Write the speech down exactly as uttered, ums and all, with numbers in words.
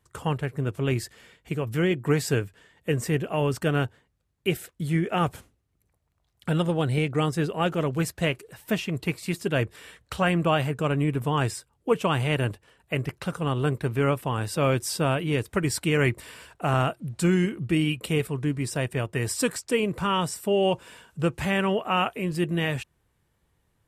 contacting the police, he got very aggressive and said, I was going to F you up. Another one here, Grant says, I got a Westpac phishing text yesterday, claimed I had got a new device, which I hadn't, and to click on a link to verify. So it's, uh, yeah, it's pretty scary. Uh, do be careful, do be safe out there. sixteen past four, the panel are N Z National.